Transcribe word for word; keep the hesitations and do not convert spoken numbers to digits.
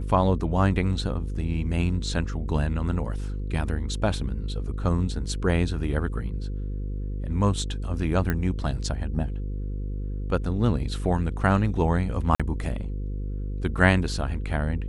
followed the windings of the main central glen on the north, gathering specimens of the cones and sprays of the evergreens, and most of the other new plants I had met. But the lilies formed the crowning glory of my bouquet, the grandest I had carried